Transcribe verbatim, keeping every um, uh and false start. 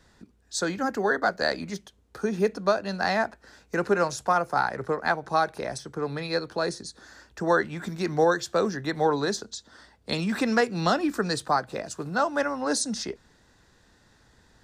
So you don't have to worry about that. You just put, hit the button in the app. It'll put it on Spotify. It'll put it on Apple Podcasts. It'll put it on many other places to where you can get more exposure, get more listens. And you can make money from this podcast with no minimum listenership.